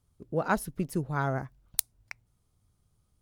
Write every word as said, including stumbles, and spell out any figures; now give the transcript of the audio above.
wɔ asopiti hɔ ara.